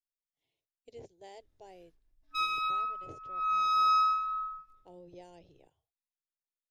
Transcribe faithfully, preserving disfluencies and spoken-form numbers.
It is led by the Prime Minister Ahmed Ouyahia.